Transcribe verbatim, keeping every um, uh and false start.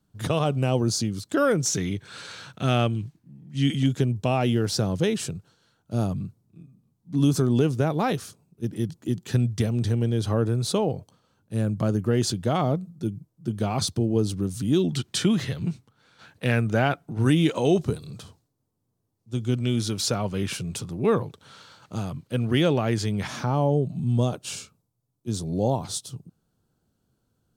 God now receives currency, um, you, you can buy your salvation. Um, Luther lived that life. It, it, it condemned him in his heart and soul. And by the grace of God, the, the gospel was revealed to him, and that reopened the good news of salvation to the world. Um, and realizing how much is lost